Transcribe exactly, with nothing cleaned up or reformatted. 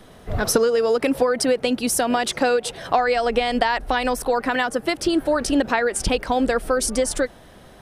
Absolutely. Well, looking forward to it. Thank you so much, Coach. Ariel, again, that final score coming out to fifteen fourteen. The Pirates take home their first district